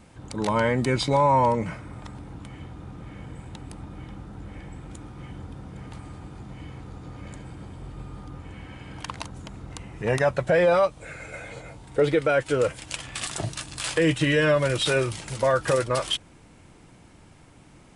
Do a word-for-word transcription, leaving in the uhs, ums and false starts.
The line gets long. Yeah, I got the payout. First get back to the A T M and it says barcode not